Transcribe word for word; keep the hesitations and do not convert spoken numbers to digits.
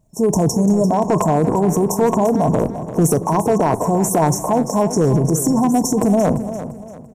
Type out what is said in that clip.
Your titanium Apple Card or virtual card number. Visit apple dot co slash card calculator to see how much you can earn.